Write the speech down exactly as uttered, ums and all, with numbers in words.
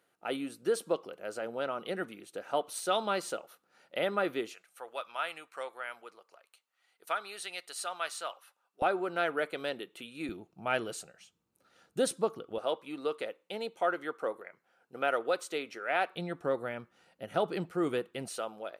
I used this booklet as I went on interviews to help sell myself and my vision for what my new program would look like. If I'm using it to sell myself, why wouldn't I recommend it to you, my listeners? This booklet will help you look at any part of your program, no matter what stage you're at in your program, and help improve it in some way.